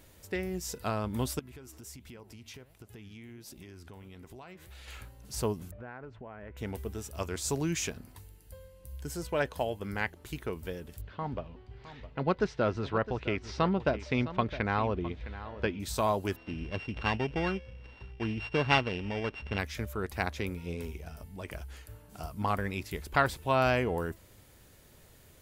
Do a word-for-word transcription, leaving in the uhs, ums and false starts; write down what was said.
days, uh, mostly because the C P L D chip that they use is going end of life. So that is why I came up with this other solution. This is what I call the Mac PicoVid combo. And what this does is replicate some of that same functionality that you saw with the S E combo board, where you still have a Molex connection for attaching a uh, like a uh, modern A T X power supply, or